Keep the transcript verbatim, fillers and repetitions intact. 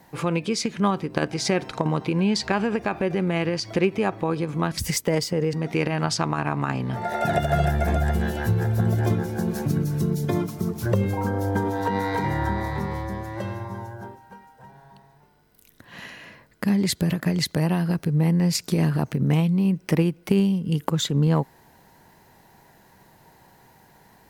Φωνική συχνότητα της ΕΡΤ Κομοτηνής κάθε δεκαπέντε μέρες, Τρίτη απόγευμα στις τέσσερις με τη Ρένα Σαμαρά Μάινα. Καλησπέρα, καλησπέρα αγαπημένες και αγαπημένοι. Τρίτη, είκοσι μία